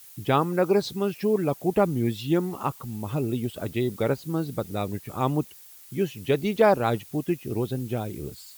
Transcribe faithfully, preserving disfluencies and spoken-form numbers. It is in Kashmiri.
جامنگرس منٛز چھُ لکھوٹا میوٗزیم، اکھ محل یُس عجٲئب گھرس منٛز بدلاونہٕ چھُ آمُت، یُس جدیجا راجپوتٕچ روزن جاۓ ٲس۔